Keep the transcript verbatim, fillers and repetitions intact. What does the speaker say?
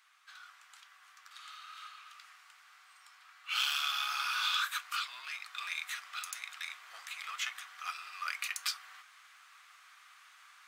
Completely, completely wonky logic. I like it.